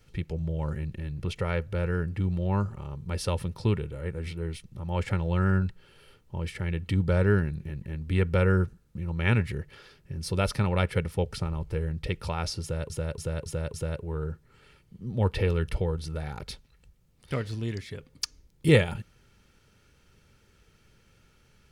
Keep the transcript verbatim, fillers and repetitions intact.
people more and, and strive better and do more, um, myself included, right? There's, there's, I'm always trying to learn, always trying to do better and, and, and be a better, you know, manager. And so that's kind of what I tried to focus on out there and take classes that, that, that, that, that were more tailored towards that. Towards leadership. Yeah.